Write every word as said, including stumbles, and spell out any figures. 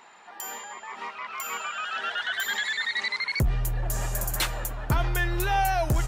I'm in love with